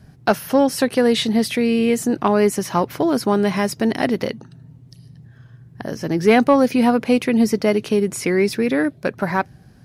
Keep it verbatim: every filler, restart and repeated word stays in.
A full circulation history isn't always as helpful as one that has been edited. As an example, if you have a patron who's a dedicated series reader, but perhaps